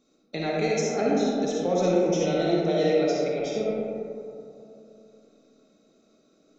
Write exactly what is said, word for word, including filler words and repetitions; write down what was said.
En aquests anys es posa en funcionament el taller de classificació.